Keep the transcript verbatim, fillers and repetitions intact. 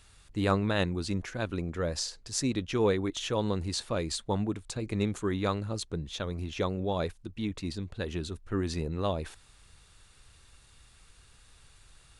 The young man was in travelling dress. To see the joy which shone on his face, one would have taken him for a young husband showing his young wife the beauties and pleasures of Parisian life.